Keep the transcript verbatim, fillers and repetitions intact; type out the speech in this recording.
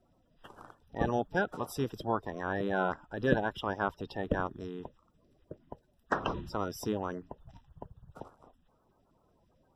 animal pit. Let's see if it's working. I uh, I did actually have to take out the some of the ceiling